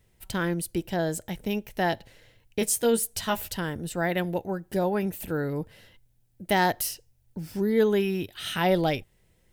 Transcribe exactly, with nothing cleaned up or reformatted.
times, because I think that it's those tough times, right? And what we're going through that really highlight